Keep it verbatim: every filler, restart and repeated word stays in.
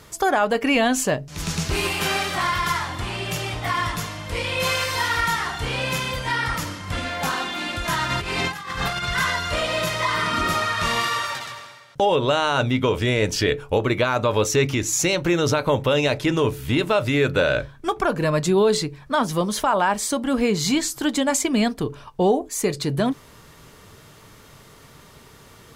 Pastoral da Criança. Olá, amigo ouvinte! Obrigado a você que sempre nos acompanha aqui no Viva a Vida. No programa de hoje, nós vamos falar sobre o registro de nascimento, ou certidão